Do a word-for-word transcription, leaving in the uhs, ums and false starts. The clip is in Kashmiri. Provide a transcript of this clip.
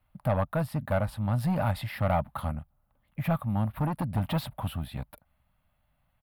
توقع زِ گرس منزٕے آسہِ شراب خانہٕ۔ یہِ چھُ اکھ منفرد تہٕ دلچسپ خصوٗصیت۔